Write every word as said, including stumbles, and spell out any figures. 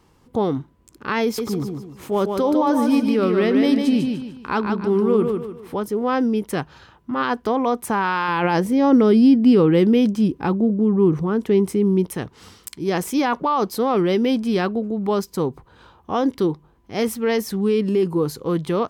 com high school for towards Ìdí-Ọ̀rẹ́ méjì Agugun road forty-one meter máa tọ́ lọ tààrà sí ọ̀nà Ìdí-Ọ̀rẹ́ méjì Agugun road one hundred twenty meter yà sí apá ọ̀tún Ọ̀rẹ́ méjì Agugun bus stop onto expressway Lagos Ọ̀jọ́